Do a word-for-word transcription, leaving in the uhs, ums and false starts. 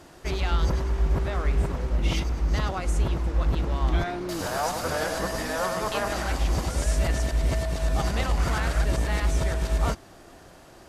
Young, very foolish. Now I see you for what you are. Um, Intellectual cesspit. A middle-class disaster. A